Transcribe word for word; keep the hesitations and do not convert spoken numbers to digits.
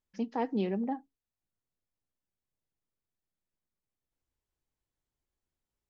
tiếng Pháp nhiều lắm đó.